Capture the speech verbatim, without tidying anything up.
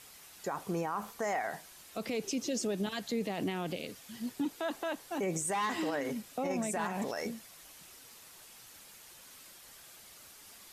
Drop me off there. Okay, teachers would not do that nowadays. Exactly. Oh, exactly.